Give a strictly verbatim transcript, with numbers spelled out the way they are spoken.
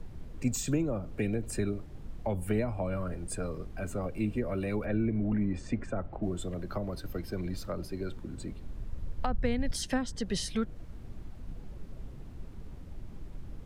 de tvinger Bennett til at være højreorienteret, altså ikke at lave alle mulige zigzag-kurser, når det kommer til for eksempel Israels sikkerhedspolitik. Og Bennetts første beslutning